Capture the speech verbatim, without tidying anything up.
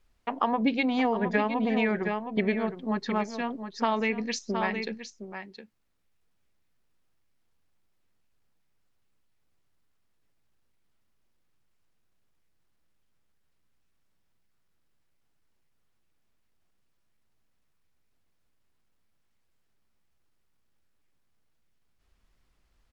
Ama bir gün iyi Ama bir gün olacağımı iyi biliyorum olacağımı gibi bir biliyorum gibi bir motivasyon motivasyon sağlayabilirsin bence. sağlayabilirsin bence.